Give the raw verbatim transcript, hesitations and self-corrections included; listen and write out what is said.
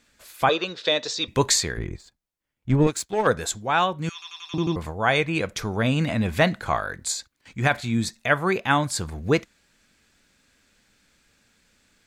fighting fantasy book series. You will explore this wild new variety of terrain and event cards. You have to use every ounce of wit